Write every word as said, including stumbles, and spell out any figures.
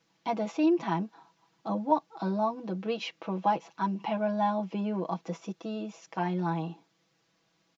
At the same time A walk along the bridge provides unparalleled views of the city's skyline